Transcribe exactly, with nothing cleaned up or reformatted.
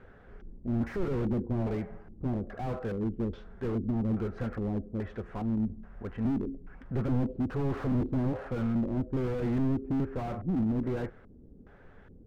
And I'm sure there were good quality products out there. It was just there was not a good centralized place to find what you needed. Developed some tools for myself, and after a year or two, thought, hmm, maybe I